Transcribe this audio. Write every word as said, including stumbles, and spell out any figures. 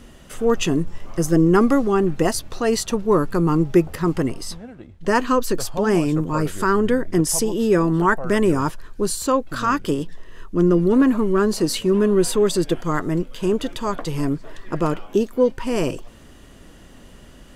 Fortune is the number one best place to work among big companies. That helps explain why founder and C E O Mark Benioff was so cocky when the woman who runs his human resources department came to talk to him about equal pay